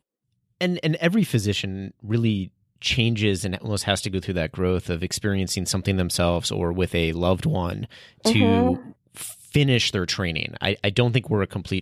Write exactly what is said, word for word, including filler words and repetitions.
And and every physician really changes and almost has to go through that growth of experiencing something themselves or with a loved one to mm-hmm. finish their training. I, I don't think we're a complete